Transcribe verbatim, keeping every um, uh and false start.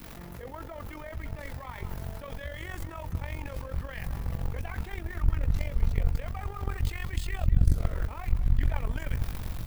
and we're going to do everything right so there is no pain of regret. Because I came here to win a championship. Does everybody want to win a championship? Yes, sir. All right? You got to live it.